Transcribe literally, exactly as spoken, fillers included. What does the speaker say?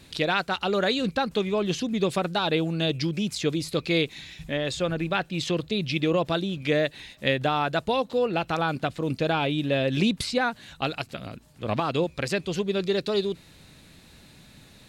Chiarata. Allora io intanto vi voglio subito far dare un giudizio, visto che eh, sono arrivati i sorteggi di Europa League eh, da, da poco. L'Atalanta affronterà il Lipsia. Allora vado, presento subito il direttore di tutto.